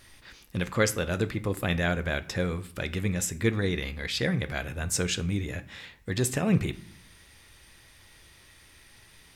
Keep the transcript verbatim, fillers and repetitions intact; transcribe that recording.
And of course, let other people find out about Tov by giving us a good rating or sharing about it on social media or just telling people.